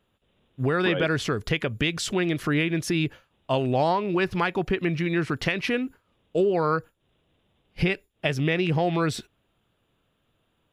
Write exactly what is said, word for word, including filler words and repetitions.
Where are they right. better served? Take a big swing in free agency along with Michael Pittman Junior's retention, or hit as many homers